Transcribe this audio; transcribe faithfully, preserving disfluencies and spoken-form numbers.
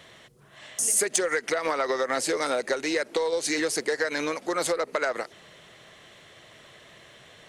Se ha hecho reclamo a la gobernación, a la alcaldía, a todos, y ellos se quejan en una sola palabra.